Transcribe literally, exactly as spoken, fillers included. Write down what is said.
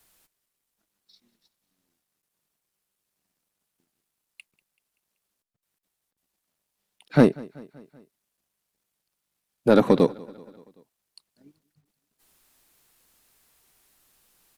はい。なるほど。